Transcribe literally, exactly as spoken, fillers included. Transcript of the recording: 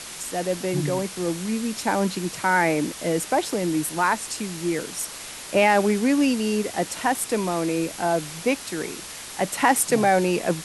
that have been going through a really challenging time, especially in these last two years. And we really need a testimony of victory, a testimony of